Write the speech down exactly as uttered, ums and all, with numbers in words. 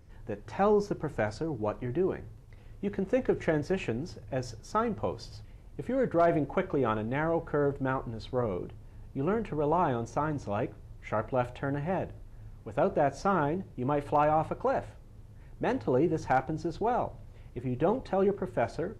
that tells the professor what you're doing. You can think of transitions as signposts. If you are driving quickly on a narrow, curved, mountainous road, you learn to rely on signs like sharp left turn ahead. Without that sign, you might fly off a cliff. Mentally, this happens as well. If you don't tell your professor